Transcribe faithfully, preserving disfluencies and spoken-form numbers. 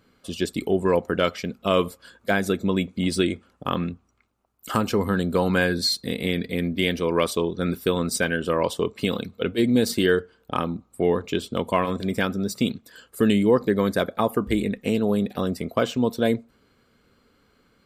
is just the overall production of guys like Malik Beasley, um, Hancho Hernangomez, and, and D'Angelo Russell. Then the fill-in centers are also appealing. But a big miss here um, for just no Karl-Anthony Towns in this team. For New York, they're going to have Elfrid Payton and Wayne Ellington questionable today.